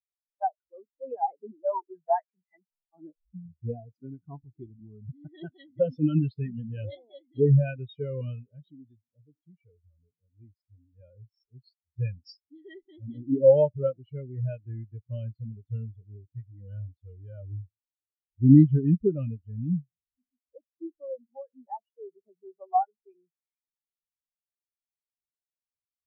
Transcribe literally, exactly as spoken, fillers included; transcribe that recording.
that closely. I didn't know it was that contentious on it. Yeah, it's been a complicated one. That's an understatement, yes. We had a show on, actually we did, I think two shows on it at least, and yeah, it's it's dense. And we, all throughout the show we had to define some of the terms that we were kicking around, so yeah, we we need your input on it, Jenny. It's super important actually, because there's a lot of things